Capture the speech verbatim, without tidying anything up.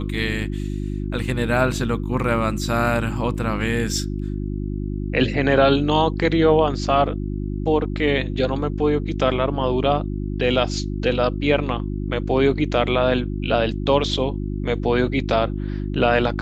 que al general se le ocurre avanzar otra vez. El general no ha querido avanzar porque yo no me he podido quitar la armadura de, las, de la pierna, me he podido quitar la del, la del torso, me he podido quitar la de la